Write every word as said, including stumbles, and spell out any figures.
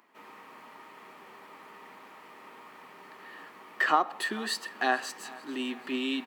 Captust est libido.